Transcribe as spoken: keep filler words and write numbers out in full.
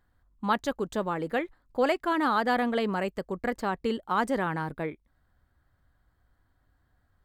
மற்ற குற்றவாளிகள் கொலைக்கான ஆதாரங்களை மறைத்த குற்றச்சாட்டில் ஆஜரானார்கள்.